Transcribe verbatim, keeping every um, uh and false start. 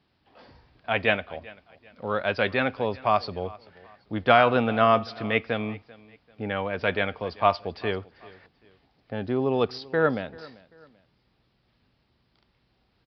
identical, or as identical as possible. We've dialed in the knobs to make them, you know, as identical as possible too. Going to do a little experiment.